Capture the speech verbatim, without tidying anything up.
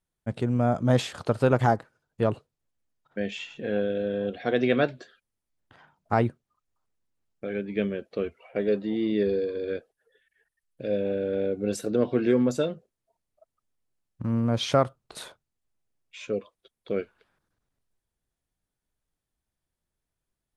كلمة ماشي، اخترت لك حاجة. يلا. ماشي. أه الحاجة دي جماد. ايوه. الحاجة دي جماد. طيب الحاجة دي أه أه بنستخدمها كل يوم مثلا؟ مش شرط. مش شرط. طيب